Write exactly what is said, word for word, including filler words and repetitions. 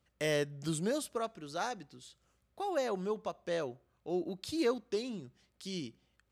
é, dos meus próprios hábitos, qual é o meu papel? Ou o que eu tenho que